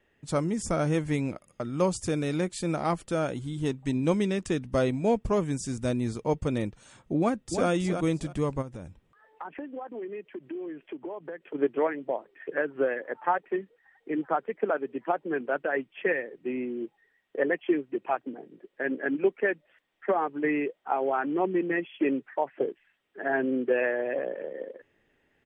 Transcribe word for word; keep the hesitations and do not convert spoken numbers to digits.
Chamisa, having lost an election after he had been nominated by more provinces than his opponent. What, what are you going to do about that? I think what we need to do is to go back to the drawing board as a, a party, in particular the department that I chair, the elections department, and, and look at probably our nomination process and uh,